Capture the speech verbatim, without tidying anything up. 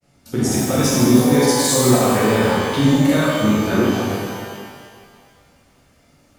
Las principales industrias son la papelera, química y metalúrgica.